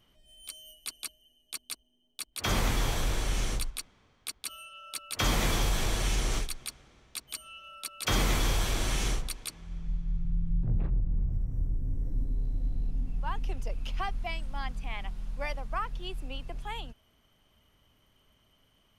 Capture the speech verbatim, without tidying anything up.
Welcome to Cut Bank, Montana, where the Rockies meet the Plains.